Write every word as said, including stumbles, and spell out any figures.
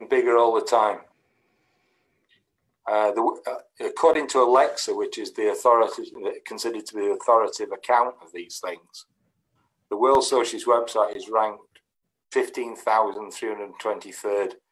bigger all the time. Uh, the, uh, according to Alexa, which is the authority considered to be the authoritative account of these things, the World Socialist website is ranked fifteen thousand three hundred twenty-third